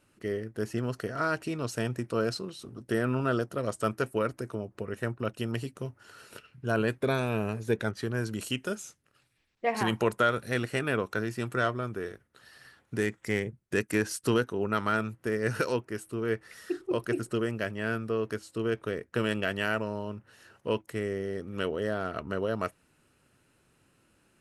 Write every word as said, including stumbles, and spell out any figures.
que decimos que, ah, qué inocente y todo eso, s- tienen una letra bastante fuerte, como por ejemplo aquí en México, la letra de canciones viejitas, sin Ajá. importar el género, casi siempre hablan de, de que, de que estuve con un amante, o que estuve, o que te estuve engañando, que estuve, que, que me engañaron, o que me voy a, me voy a matar